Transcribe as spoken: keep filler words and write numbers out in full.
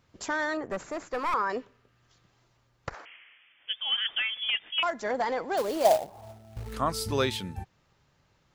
turn the system on larger than it really is. Constellation.